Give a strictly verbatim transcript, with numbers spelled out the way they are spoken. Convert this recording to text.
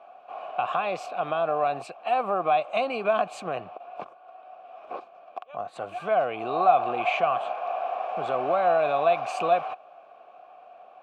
The highest amount of runs ever by any batsman. Well, it's a very lovely shot. Was aware of the leg slip.